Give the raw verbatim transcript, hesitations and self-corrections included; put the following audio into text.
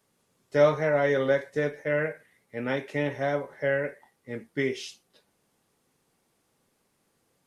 Tell her I elected her and I can't have her impeached.